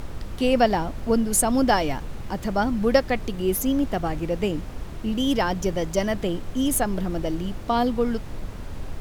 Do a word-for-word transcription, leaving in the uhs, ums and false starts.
ಕೇವಲ ಒಂದು ಸಮುದಾಯ ಅಥವಾ ಬುಡಕಟ್ಟಿಗೆ ಸೀಮಿತವಾಗಿರದೆ, ಇಡೀ ರಾಜ್ಯದ ಜನತೆ ಈ ಸಂಭ್ರಮದಲ್ಲಿ ಪಾಲ್ಗೊಳ್ಳು